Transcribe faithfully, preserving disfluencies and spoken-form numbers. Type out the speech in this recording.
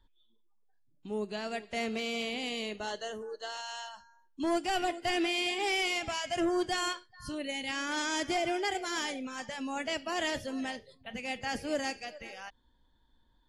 മുഖവട്ടമേ ബദർഹുദാ മുഖവട്ടമേ ബദർഹുദാ സുരരാജരുണർമായി മതമോടെ പറസുമ്മൽ കഥ കേട്ട സുരക്കത്ത്